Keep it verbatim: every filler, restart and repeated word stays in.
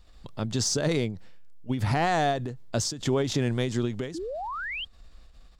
I'm just saying we've had a situation in Major League Baseball